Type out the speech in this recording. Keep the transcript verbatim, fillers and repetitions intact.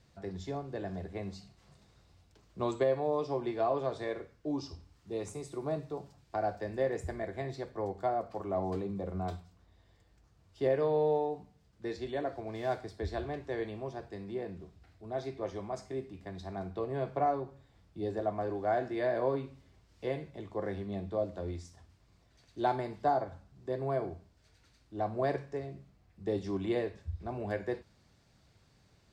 atención de la emergencia. Nos vemos obligados a hacer uso de este instrumento para atender esta emergencia provocada por la ola invernal. Quiero decirle a la comunidad que especialmente venimos atendiendo una situación más crítica en San Antonio de Prado y desde la madrugada del día de hoy en el corregimiento de Altavista. Lamentar de nuevo la muerte de Juliet, una mujer de